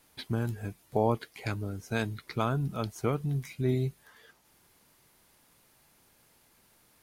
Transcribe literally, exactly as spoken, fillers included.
These men had bought camels and climbed uncertainly